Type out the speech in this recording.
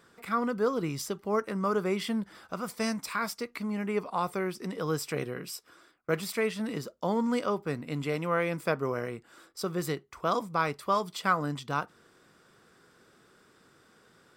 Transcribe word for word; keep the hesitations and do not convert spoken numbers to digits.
accountability, support, and motivation of a fantastic community of authors and illustrators. Registration is only open in January and February, so visit twelve by twelve challenge dot com.